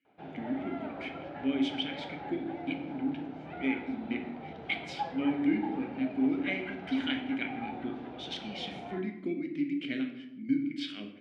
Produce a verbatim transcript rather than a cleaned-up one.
Døberyg, hvor I som sagt skal gå et minut imellem, at når døberyggen er gået, er I direkte i gang med at gå. Og så skal I selvfølgelig gå i det, vi kalder middeltrav.